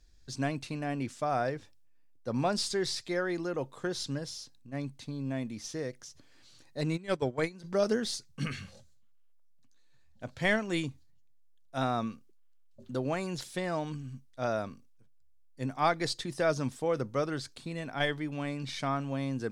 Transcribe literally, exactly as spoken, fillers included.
was nineteen ninety-five. The Munsters' Scary Little Christmas, nineteen ninety-six. And you know the Wayans brothers? Apparently, um, the Wayans film, um, in August two thousand four, the brothers Keenan Ivory Wayans, Shawn Wayans, and